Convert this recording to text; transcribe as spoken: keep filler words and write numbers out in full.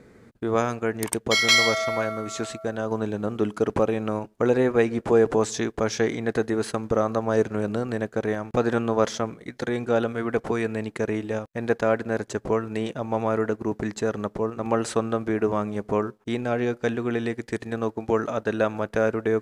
വിവാഹം കഴിഞ്ഞിട്ട് പതിനൊന്ന് വർഷമായെന്ന് വിശ്വസിക്കാനാകുന്നില്ലെന്നും ദുൽഖർ പറയുന്നു. വളരെ വൈകിപ്പോയ പോസ്റ്റ്, പക്ഷേ ഇന്നത്തെ ദിവസം ഭ്രാന്തമായിരുന്നു എന്ന് നിനക്കറിയാം. പതിനൊന്ന് വർഷം, ഇത്രയും കാലം എവിടെ പോയി എന്ന് എനിക്കറിയില്ല. എന്റെ താടി നരച്ചപ്പോൾ, നീ അമ്മമാരുടെ ഗ്രൂപ്പിൽ ചേർന്നപ്പോൾ, നമ്മൾ സ്വന്തം വീട് വാങ്ങിയപ്പോൾ, ഈ നാഴിക കല്ലുകളിലേക്ക് തിരിഞ്ഞു നോക്കുമ്പോൾ അതെല്ലാം മറ്റാരുടെയോ